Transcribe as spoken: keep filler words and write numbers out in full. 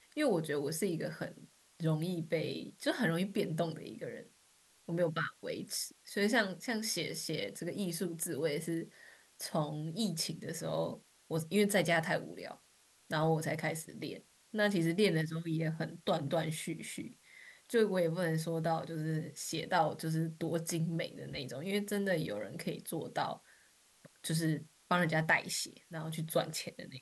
因为我觉得我是一个很容易被，就很容易变动的一个人，我没有办法维持。所以像像写写这个艺术字，我也是从疫情的时候，我因为在家太无聊，然后我才开始练。那其实练的时候也很断断续续，就我也不能说到就是写到就是多精美的那种，因为真的有人可以做到，就是帮人家代写，然后去赚钱的那